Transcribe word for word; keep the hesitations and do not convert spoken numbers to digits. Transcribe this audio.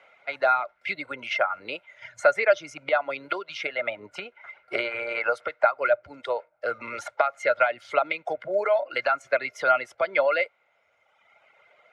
Da più di quindici anni. Stasera ci esibiamo in dodici elementi e lo spettacolo appunto ehm, spazia tra il flamenco puro, le danze tradizionali spagnole